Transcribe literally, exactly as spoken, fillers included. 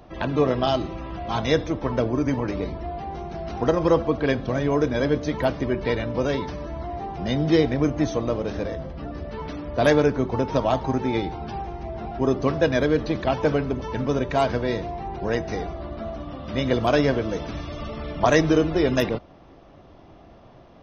அன்றொரு நாள் நான் ஏற்றுக்கொண்ட உறுதிமொழியை உடன்பிறப்புகளின் துணையோடு நிறைவேற்றி காட்டிவிட்டேன் என்பதை நெஞ்சே நிமிர்த்தி சொல்ல வருகிறேன். தலைவருக்கு கொடுத்த வாக்குறுதியை ஒரு தொண்டை நிறைவேற்றி காட்ட வேண்டும் என்பதற்காகவே உழைத்தேன். நீங்கள் மறையவில்லை, மறைந்திருந்து என்னை